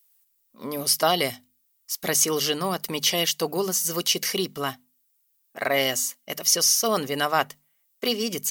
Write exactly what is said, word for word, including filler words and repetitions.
«Не устали?» — спросил жену, отмечая, что голос звучит хрипло. «Рэс, это все сон виноват. Привидится